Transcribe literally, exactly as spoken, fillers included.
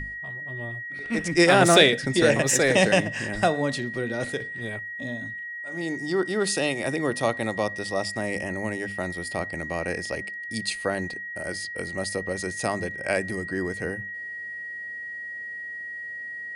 I'm, I'm a. It's, yeah, I'm no, say it. It's yeah. I'm say it. Yeah. I want you to put it out there. Yeah. Yeah. I mean, you were you were saying. I think we were talking about this last night, and one of your friends was talking about it. It's like each friend, as as messed up as it sounded, I do agree with her.